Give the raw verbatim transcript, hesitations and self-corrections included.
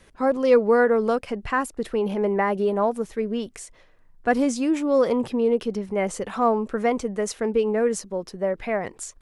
Hardly a word or look had passed between him and Maggie in all the three weeks, but his usual incommunicativeness at home prevented this from being noticeable to their parents.